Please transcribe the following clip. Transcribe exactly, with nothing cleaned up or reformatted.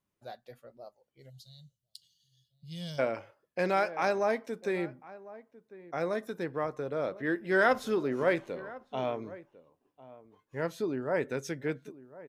that different level. You know what I'm saying? Yeah. yeah. And I, I like that they I, I like that they I like that they brought that up. You're you're absolutely right though. You're absolutely um, right though. Um, you're absolutely right. That's a good th-